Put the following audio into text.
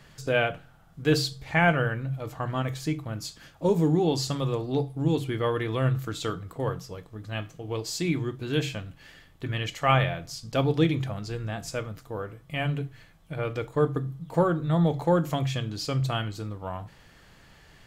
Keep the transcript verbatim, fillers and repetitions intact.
that this pattern of harmonic sequence overrules some of the rules we've already learned for certain chords. Like, for example, we'll see root position, diminished triads, doubled leading tones in that seventh chord, and uh, the chord, chord normal chord function is sometimes in the wrong.